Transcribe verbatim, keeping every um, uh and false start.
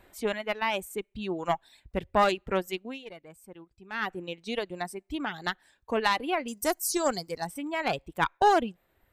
della S P uno, per poi proseguire ed essere ultimati nel giro di una settimana con la realizzazione della segnaletica orizzontale